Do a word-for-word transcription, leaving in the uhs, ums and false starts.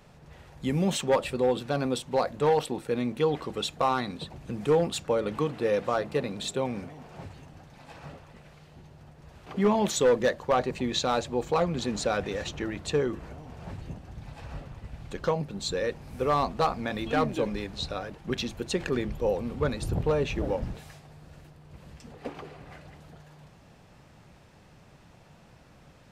You must watch for those venomous black dorsal fin and gill cover spines, and don't spoil a good day by getting stung. You also get quite a few sizable flounders inside the estuary too. To compensate, there aren't that many dabs on the inside, which is particularly important when it's the place you want.